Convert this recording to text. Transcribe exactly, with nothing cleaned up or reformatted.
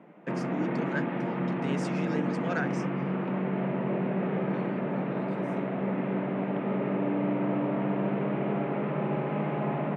Lex Luthor, né? Que tem esses dilemas morais.